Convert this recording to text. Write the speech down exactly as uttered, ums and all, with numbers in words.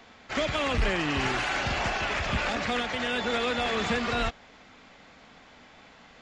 Copa del Rei. Em fa una pinya de jugadors al centre de...